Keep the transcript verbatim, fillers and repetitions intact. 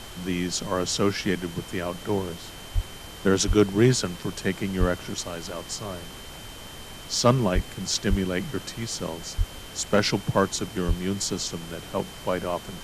these are associated with the outdoors. There's a good reason for taking your exercise outside. Sunlight can stimulate your T cells, special parts of your immune system that help fight off infections.